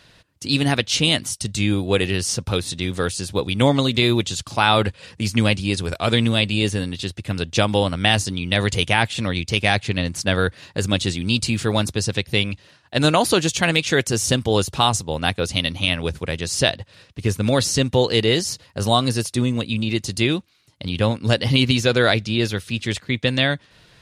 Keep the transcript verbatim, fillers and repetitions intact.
to even have a chance to do what it is supposed to do versus what we normally do, which is cloud these new ideas with other new ideas, and then it just becomes a jumble and a mess, and you never take action, or you take action and it's never as much as you need to for one specific thing. And then also just trying to make sure it's as simple as possible, and that goes hand in hand with what I just said. Because the more simple it is, as long as it's doing what you need it to do, and you don't let any of these other ideas or features creep in there,